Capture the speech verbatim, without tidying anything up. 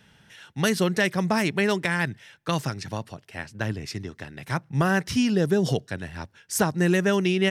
ไม่สนใจคำใบ้ไม่ต้องการก็ฟังเฉพาะพอดแคสต์ได้เลยเช่นเดียวกันนะครับมาที่เลเวลหกกันนะครับศัพท์ในเลเวลนี้เนี่ย